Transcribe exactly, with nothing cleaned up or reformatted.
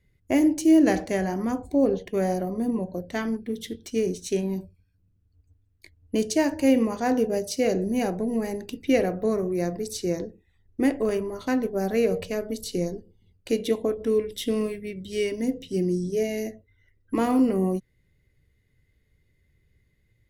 En tye latela ma pol twero me moko tam ducu tye i cinge. Ni cakke i mwaka alip acel mia abongwen ki pyera aboro wiye abicel me o i mwaka alip aryo ki abicel ki juko dul cung i wi bye me pyem iye ma onongo